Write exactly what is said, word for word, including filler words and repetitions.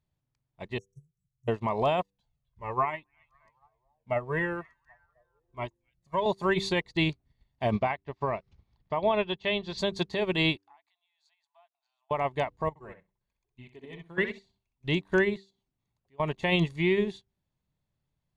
I just, there's my left, my right, my rear, my full three sixty, and back to front. If I wanted to change the sensitivity, I can use these buttons, what I've got programmed. You can increase, decrease. If you want to change views,